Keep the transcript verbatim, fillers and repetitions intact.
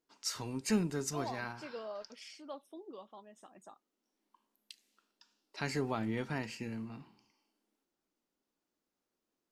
从政的作家，这个诗的风格方面想一想，他是婉约派诗人吗？